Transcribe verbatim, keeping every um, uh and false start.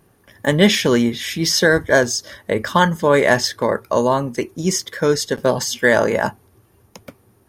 Initially she served as a convoy escort along the east coast of Australia.